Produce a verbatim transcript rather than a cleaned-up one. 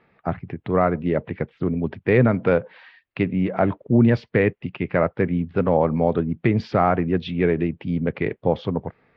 architetturali di applicazioni multi-tenant che di alcuni aspetti che caratterizzano il modo di pensare e di agire dei team che possono